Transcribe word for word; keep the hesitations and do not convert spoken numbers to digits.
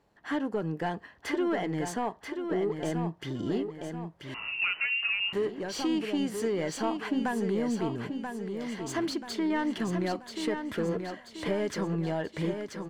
하루 건강 트루엔에서 오엠비, 시휘즈에서 한방 미용 비누, 삼십칠 년 경력 셰프 배정열 베이커